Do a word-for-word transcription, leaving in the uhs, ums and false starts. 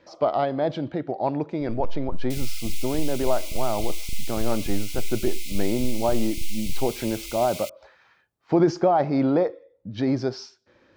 But I imagine people onlooking and watching what Jesus was doing, they'd be like, wow, what's going on, Jesus? That's a bit mean. Why are you, you torturing this guy? But for this guy, he let Jesus